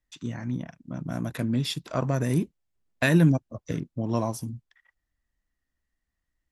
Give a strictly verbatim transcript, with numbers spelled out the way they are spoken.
يعني ما, ما, ما كملش اربع دقايق. اقل من اربع دقايق والله العظيم.